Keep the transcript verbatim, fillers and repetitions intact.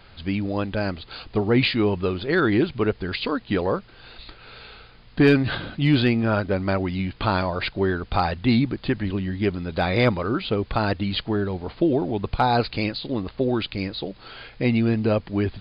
V one times the ratio of those areas. But if they're circular, then using, uh, doesn't matter whether you use pi r squared or pi d, but typically you're given the diameter, so pi d squared over four. Well, the pi's cancel and the fours cancel, and you end up with